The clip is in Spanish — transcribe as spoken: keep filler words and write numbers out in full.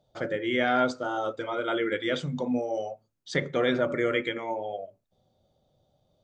cafetería hasta el tema de la librería son como sectores a priori que no,